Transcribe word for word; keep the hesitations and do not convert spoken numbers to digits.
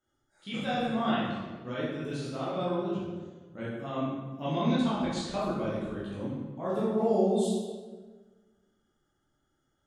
Keep that in mind, right, that this is not about religion, right? Um, among the topics covered by the curriculum are the roles